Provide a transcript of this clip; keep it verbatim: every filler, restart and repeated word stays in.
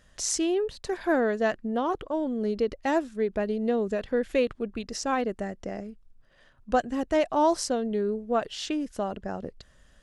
It seemed to her that not only did everybody know that her fate would be decided that day, but that they also knew what she thought about it.